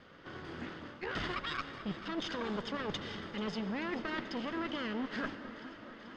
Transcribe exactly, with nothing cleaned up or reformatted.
He punched her in the throat, and as he reared back to hit her again,